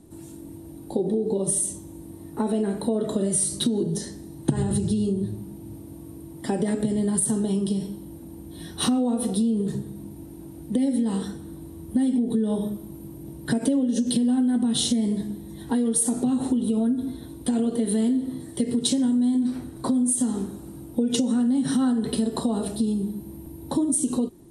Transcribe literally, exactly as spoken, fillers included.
Cobugos avena corcore stud paavgin cadea penena samenge hau avgin devla nai guglo cateul juchelana bashen aiol sabahul yon tarotevel te pucenamen consam ol chohane han kerko avgin consicot